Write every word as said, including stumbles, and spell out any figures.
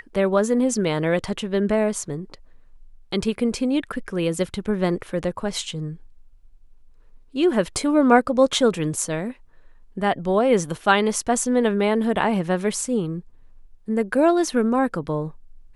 there was in his manner a touch of embarrassment, and he continued quickly as if to prevent further question. "You have two remarkable children, sir. That boy is the finest specimen of manhood I have ever seen, and the girl is remarkable.